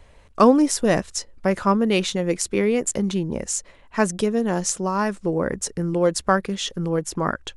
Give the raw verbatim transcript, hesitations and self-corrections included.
Only Swift, by combination of experience and genius, has given us live lords in Lord Sparkish and Lord Smart.